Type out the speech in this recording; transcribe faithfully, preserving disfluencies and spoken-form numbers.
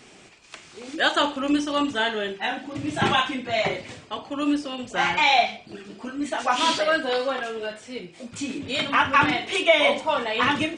Yaza ukhulumisa komzali wena. Ayikhulumisa kwakhe impela. Awukhulumisa komzali. Eh, ukhulumisa kwakhe. Mase kwenza kwena ungathini? Ukuthini? Yini ukuphikela? Ukhona yini?